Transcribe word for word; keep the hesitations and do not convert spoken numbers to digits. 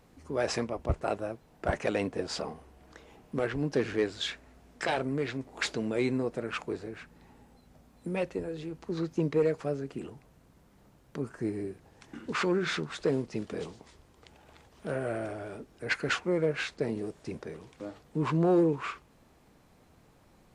que vai sempre apertada para aquela intenção. Mas muitas vezes, carne mesmo que costuma ir noutras coisas, metem-nas e depois o tempero é que faz aquilo. Porque os chouriços têm um tempero, uh, as cachoeiras têm outro tempero, os mouros